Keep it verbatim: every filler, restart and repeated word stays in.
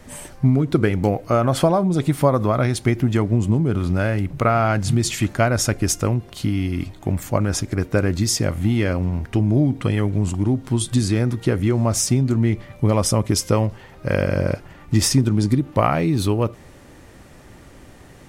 Muito bem. Bom, nós falávamos aqui fora do ar a respeito de alguns números, né? E para desmistificar essa questão que, conforme a secretária disse, havia um tumulto em alguns grupos dizendo que havia uma síndrome com relação à questão é, de síndromes gripais ou